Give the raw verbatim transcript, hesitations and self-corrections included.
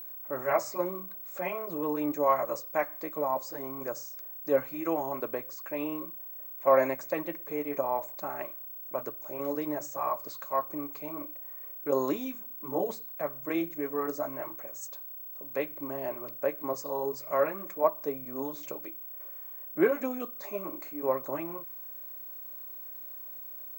Wrestling fans will enjoy the spectacle of seeing this, their hero on the big screen for an extended period of time, but the plainness of the Scorpion King will leave most average viewers unimpressed. So big men with big muscles aren't what they used to be. Where do you think you are going?